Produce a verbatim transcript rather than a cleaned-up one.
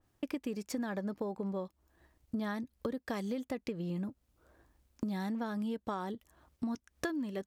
ക്ക് തിരിച്ചു നടന്നു പോകുമ്പോൾ ഞാൻ ഒരു കല്ലിൽ തട്ടി വീണു. ഞാൻ വാങ്ങിയ പാൽ മൊത്തം നിലത്തു